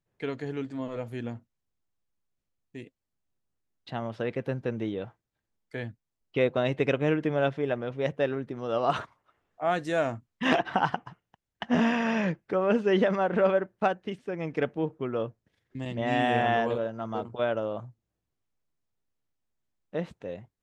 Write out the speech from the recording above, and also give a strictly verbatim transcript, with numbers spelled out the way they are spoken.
Creo que es el último de la fila. Sí. Chamo, ¿sabes qué te entendí yo? ¿Qué? Que cuando dijiste creo que es el último de la fila, me fui hasta el último de abajo. Ah, ya. ¿Cómo se llama Robert Pattinson en Crepúsculo? Men, ni idea, lo voy a Mierda, no me buscar. acuerdo. Este.